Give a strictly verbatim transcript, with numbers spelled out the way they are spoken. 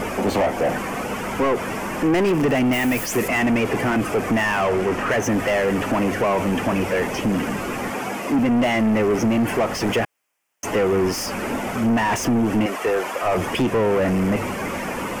What was like that? Well, many of the dynamics that animate the conflict now were present there in twenty twelve and twenty thirteen. Even then, there was an influx of justice. There was mass movement of, of people and